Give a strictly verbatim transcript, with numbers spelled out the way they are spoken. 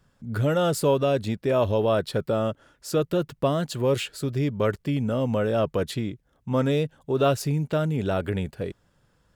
ઘણા સોદા જીત્યા હોવા છતાં સતત પાંચ વર્ષ સુધી બઢતી ન મળ્યા પછી મને ઉદાસીનતાની લાગણી થઈ.